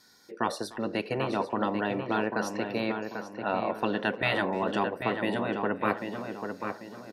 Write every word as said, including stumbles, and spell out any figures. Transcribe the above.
প্রসেসগুলো দেখে নিই। যখন আমরা এমপ্লয়ারের কাছ থেকে অফার লেটার পেয়ে যাবো বা জব অফার পেয়ে যাবো, এরপরে